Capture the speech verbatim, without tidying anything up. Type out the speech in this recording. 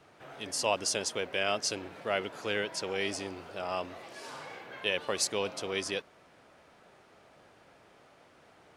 inside the centre square bounce and were able to clear it too easy and um, yeah, probably scored too easy.